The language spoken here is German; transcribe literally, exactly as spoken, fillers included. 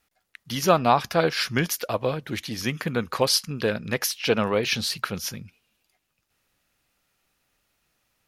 Dieser Nachteil schmilzt aber durch die sinkenden Kosten der Next Generation Sequencing.